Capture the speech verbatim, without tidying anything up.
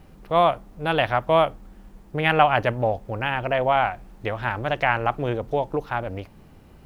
ก็นั่นแหละครับก็ไม่งั้นเราอาจจะบอกหัวหน้าก็ได้ว่าเดี๋ยวหามาตรการรับมือกับพวกลูกค้าแบบนี้